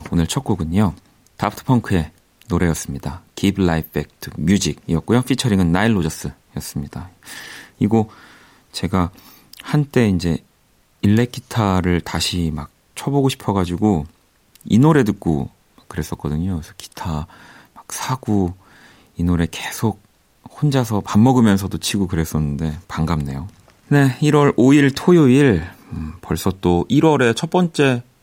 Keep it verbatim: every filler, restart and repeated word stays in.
오늘 첫 곡은요, 다프트 펑크의 노래였습니다. Give Life Back to Music 이었고요. 피처링은 나일 로저스였습니다. 이 곡 제가 한때 이제 일렉 기타를 다시 막 쳐보고 싶어가지고 이 노래 듣고 그랬었거든요. 그래서 기타 막 사고 이 노래 계속 혼자서 밥 먹으면서도 치고 그랬었는데 반갑네요. 네, 일월 오일 토요일, 음, 벌써 또 일월의 첫 번째